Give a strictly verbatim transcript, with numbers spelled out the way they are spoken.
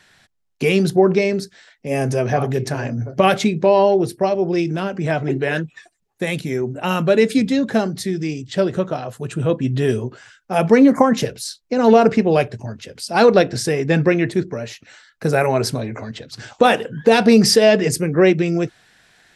games, board games, and uh, have a good time. Bocce ball was probably not be happening, Ben. Thank you. Uh, but if you do come to the Chili Cook-Off, which we hope you do, uh, bring your corn chips. You know, a lot of people like the corn chips. I would like to say, then bring your toothbrush, because I don't want to smell your corn chips. But that being said, it's been great being with you.